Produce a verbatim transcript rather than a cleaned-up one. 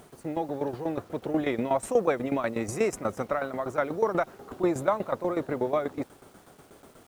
много вооруженных патрулей. Но особое внимание здесь, на центральном вокзале города, к поездам, которые прибывают из